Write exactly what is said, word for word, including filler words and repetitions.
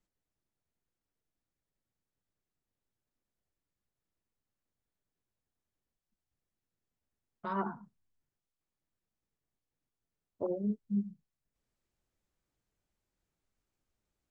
啊，哦，